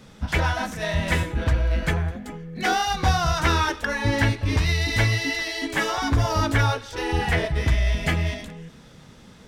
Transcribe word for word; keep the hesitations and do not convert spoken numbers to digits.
Shall ascend. No more heartbreaking, no more bloodshedding.